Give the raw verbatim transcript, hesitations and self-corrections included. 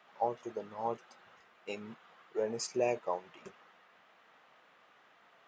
or to the north in Rensselaer County.